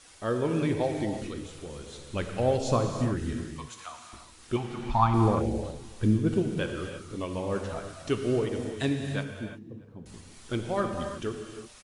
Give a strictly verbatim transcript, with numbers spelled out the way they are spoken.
Our lonely halting place was, like all Siberian post houses, built of pine logs, and little better than a large hut, devoid of any vestige of comfort, and hardly dirt.